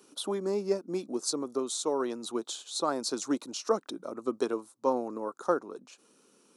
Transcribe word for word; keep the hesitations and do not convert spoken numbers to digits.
so we may yet meet with some of those saurians which science has reconstructed out of a bit of bone or cartilage.